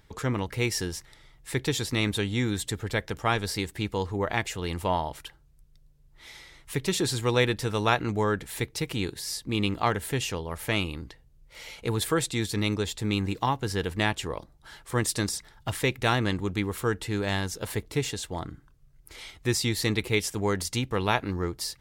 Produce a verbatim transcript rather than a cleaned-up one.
criminal cases, fictitious names are used to protect the privacy of people who were actually involved. Fictitious is related to the Latin word fictitius, meaning artificial or feigned. It was first used in English to mean the opposite of natural. For instance, a fake diamond would be referred to as a fictitious one. This use indicates the word's deeper Latin roots,